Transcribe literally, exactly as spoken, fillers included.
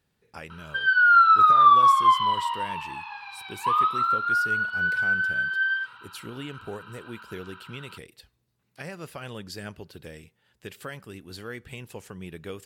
I know. With our less is more strategy, specifically focusing on content, it's really important that we clearly communicate. I have a final example today that frankly was very painful for me to go